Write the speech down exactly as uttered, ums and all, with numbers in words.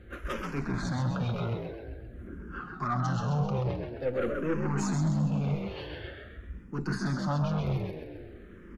They could sing it, but I'm just hoping that with a bit more singing with the six hundred,